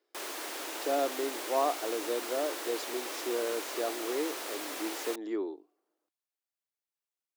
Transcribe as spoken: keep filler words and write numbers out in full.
Chan Meng Wah Alexander, Jasmine Ser Xiang Wei, and Vincent Leow.